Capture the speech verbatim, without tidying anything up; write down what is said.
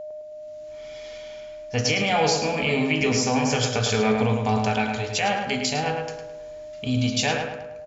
Затем я уснул и увидел солнце, что все вокруг полтора кричат, летят и летят.